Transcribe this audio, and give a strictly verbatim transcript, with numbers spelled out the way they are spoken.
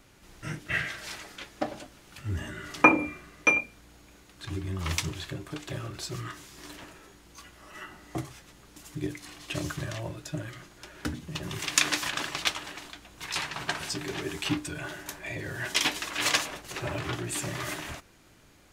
And then to begin with, I'm just going to put down some, we get junk mail all the time, and that's a good way to keep the hair out of everything.